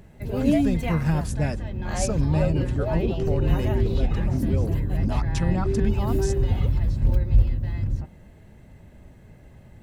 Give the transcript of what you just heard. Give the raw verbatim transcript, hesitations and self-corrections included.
Do you think perhaps that some man of your own party may be elected who will not turn out to be honest?